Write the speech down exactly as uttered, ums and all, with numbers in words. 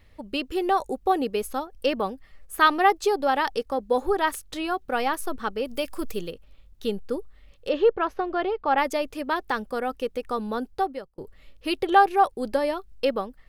ବିଭିନ୍ନ ଉପନିବେଶ ଏବଂ ସାମ୍ରାଜ୍ୟ ଦ୍ୱାରା ଏକ ବହୁରାଷ୍ଟ୍ରୀୟ ପ୍ରୟାସ ଭାବେ ଦେଖୁଥିଲେ, କିନ୍ତୁ ଏହି ପ୍ରସଙ୍ଗରେ କରାଯାଇଥିବା ତାଙ୍କର କେତେକ ମନ୍ତବ୍ୟକୁ ହିଟଲରର ଉଦୟ ଏବଂ